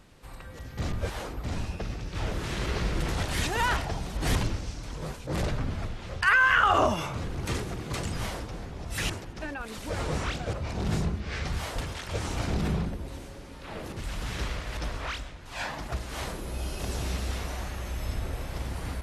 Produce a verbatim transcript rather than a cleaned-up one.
Ow! And on